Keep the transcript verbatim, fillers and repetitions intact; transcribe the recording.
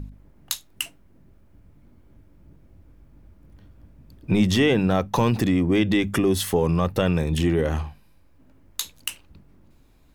Niger na country wey dey close for northern Nigeria.